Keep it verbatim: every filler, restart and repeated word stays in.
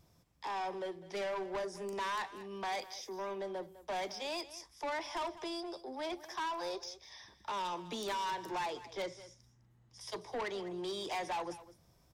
Um, there was not much room in the budget for helping with college, um, beyond like just supporting me as I was